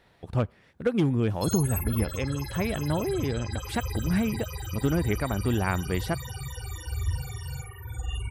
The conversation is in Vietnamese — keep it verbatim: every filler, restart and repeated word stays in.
thôi. Rất nhiều người hỏi tôi là bây giờ em thấy anh nói đọc sách cũng hay đó, mà tôi nói thiệt các bạn, tôi làm về sách